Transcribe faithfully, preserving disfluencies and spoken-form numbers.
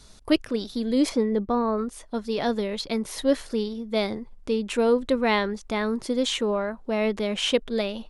Quickly he loosened the bonds of the others, and swiftly then they drove the rams down to the shore where their ship lay.